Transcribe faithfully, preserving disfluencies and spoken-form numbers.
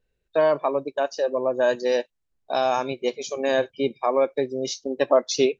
একটা ভালো দিক আছে বলা যায় যে আহ, আমি দেখে শুনে আর কি ভালো একটা জিনিস কিনতে পারছি।